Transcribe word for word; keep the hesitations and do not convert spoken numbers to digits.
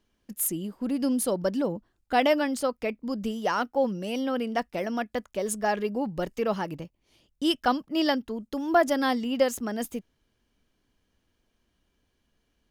ಪ್ರೀತ್ಸಿ ಹುರಿದುಂಬ್ಸೋ ಬದ್ಲು ಕಡೆಗಣ್ಸೋ ಕೆಟ್‌ಬುದ್ಧಿ ಯಾಕೋ ಮೇಲ್ನೋರಿಂದ ಕೆಳಮಟ್ಟದ್ ಕೆಲ್ಸ್‌ಗಾರ್ರಿಗೂ ಬರ್ತಿರೋ ಹಾಗಿದೆ. ಈ ಕಂಪ್ನಿಲಂತೂ ತುಂಬಾ ಜನ ಲೀಡರ್ಸ್ ಮನಸ್ಥಿತಿನ ಅರ್ಥಮಾಡ್ಕೊಳಲ್ಲ.